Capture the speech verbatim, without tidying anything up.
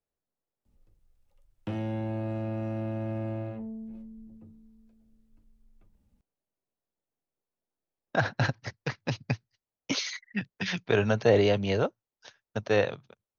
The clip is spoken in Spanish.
Pero no te daría miedo. No te,